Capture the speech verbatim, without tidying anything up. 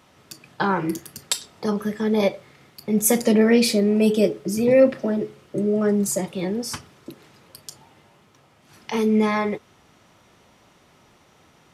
um, double click on it, and set the duration, make it zero point one seconds, and then